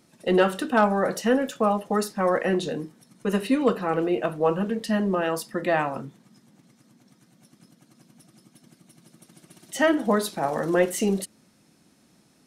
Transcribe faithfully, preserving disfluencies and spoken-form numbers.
enough to power a ten or twelve horsepower engine with a fuel economy of one hundred ten miles per gallon. ten horsepower might seem